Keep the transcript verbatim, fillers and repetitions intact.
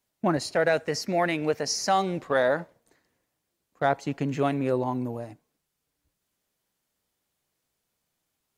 I want to start out this morning with a sung prayer. Perhaps you can join me along the way.